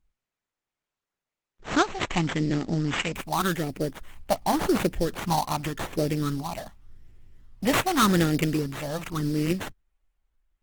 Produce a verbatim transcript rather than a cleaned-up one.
Surface tension not only shapes water droplets, but also supports small objects floating on water. This phenomenon can be observed when leaves,